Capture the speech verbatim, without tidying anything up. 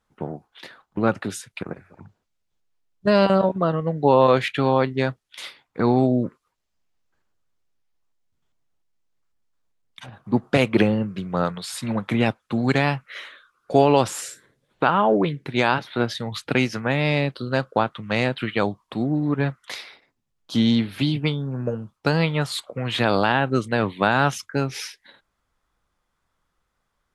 Bom, o lado que você quer levar. Não, mano, não gosto. Olha, eu do pé grande, mano. Sim, uma criatura colossal, entre aspas, assim, uns três metros, né? Quatro metros de altura, que vive em montanhas congeladas, nevascas.